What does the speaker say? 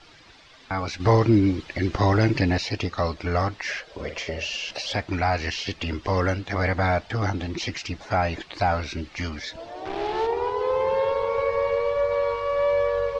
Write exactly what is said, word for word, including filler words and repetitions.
I was born in Poland in a city called Lodz, which is the second largest city in Poland. There were about two hundred sixty-five thousand Jews.